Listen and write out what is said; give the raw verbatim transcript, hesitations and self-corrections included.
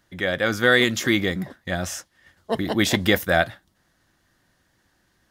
Good. That was very intriguing. Yes. We, we should gift that.